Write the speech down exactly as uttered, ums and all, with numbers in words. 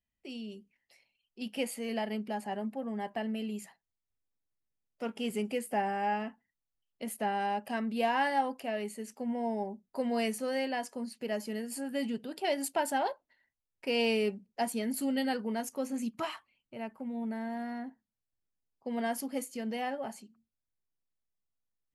y, y que se la reemplazaron por una tal Melissa, porque dicen que está, está cambiada o que a veces como, como eso de las conspiraciones esas de YouTube que a veces pasaban, que hacían zoom en algunas cosas y ¡pa! Era como una, como una sugestión de algo así.